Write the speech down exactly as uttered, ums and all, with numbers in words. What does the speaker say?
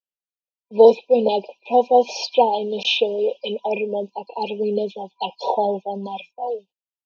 Fodd bynnag, profodd straen y sioe yn ormod ac arweinyddodd at chwalfa nerfol.